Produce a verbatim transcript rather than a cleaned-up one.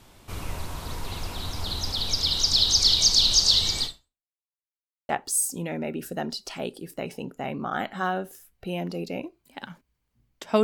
Steps, you know, maybe for them to take if they think they might have P M D D. Yeah.